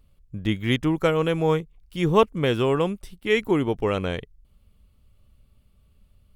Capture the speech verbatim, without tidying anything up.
ডিগ্ৰীটোৰ কাৰণে মই কিহত মেজৰ ল'ম ঠিকেই কৰিব পৰা নাই।